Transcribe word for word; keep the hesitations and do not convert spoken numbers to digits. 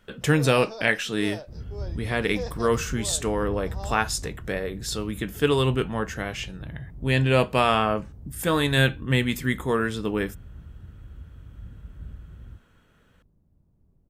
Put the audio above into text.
It turns out, actually, we had a grocery store like plastic bag, so we could fit a little bit more trash in there. We ended up uh, filling it maybe three quarters of the way.